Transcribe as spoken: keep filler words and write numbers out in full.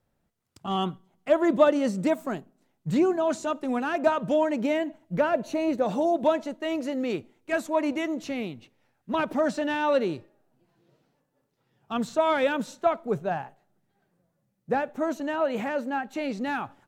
Um, everybody is different. Do you know something? When I got born again, God changed a whole bunch of things in me. Guess what He didn't change? My personality. I'm sorry, I'm stuck with that. That personality has not changed. Now,